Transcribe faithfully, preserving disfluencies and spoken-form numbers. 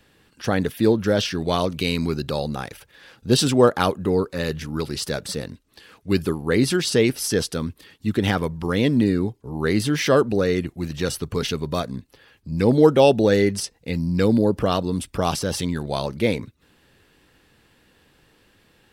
trying to field dress your wild game with a dull knife. This is where Outdoor Edge really steps in. With the Razor Safe system, you can have a brand new razor sharp blade with just the push of a button. No more dull blades and no more problems processing your wild game.